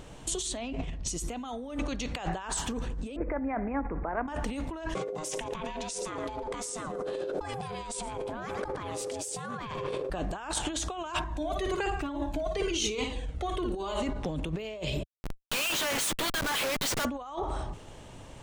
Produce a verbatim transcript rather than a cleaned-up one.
SUSEM, Sistema Único de Cadastro e Encaminhamento para Matrícula da Secretaria de Estado da Educação. O endereço eletrônico para inscrição é cadastro escolar ponto educacão ponto m g ponto gov ponto b r. Quem já estuda na rede estadual